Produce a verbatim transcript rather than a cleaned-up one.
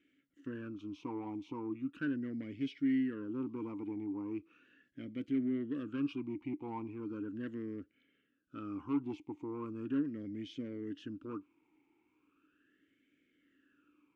friends and so on. So you kind of know my history, or a little bit of it anyway. Uh, but there will eventually be people on here that have never uh, heard this before, and they don't know me, so it's important.